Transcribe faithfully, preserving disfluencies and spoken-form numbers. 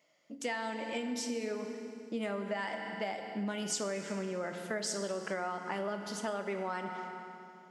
down into, you know, that, that money story from when you were first a little girl. I love to tell everyone,